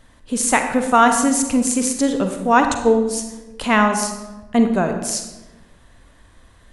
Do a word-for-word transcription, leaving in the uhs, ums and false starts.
His sacrifices consisted of white bulls, cows, and goats.